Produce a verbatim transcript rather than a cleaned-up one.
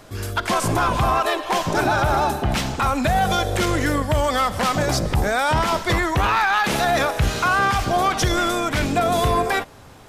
I cross my heart and hope to love. I'll never do you wrong, I promise. I'll be right there. I want you to know me.